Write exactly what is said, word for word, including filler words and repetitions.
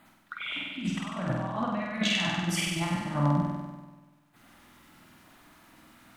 He thought of all the marriage happens he had known.